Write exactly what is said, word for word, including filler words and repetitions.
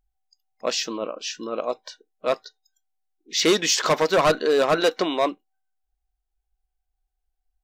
At şunları, şunları at. At. Şeyi düştü, kapatıyor. Hallettim lan.